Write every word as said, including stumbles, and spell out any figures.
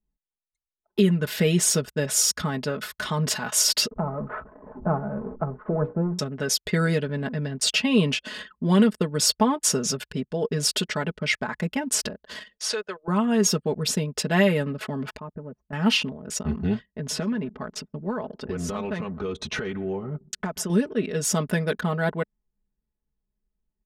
in the face of this kind of contest of, uh, of forces and this period of immense change, one of the responses of people is to try to push back against it. So the rise of what we're seeing today in the form of populist nationalism mm-hmm. in so many parts of the world when is Donald Trump goes to trade war, absolutely, is something that Conrad would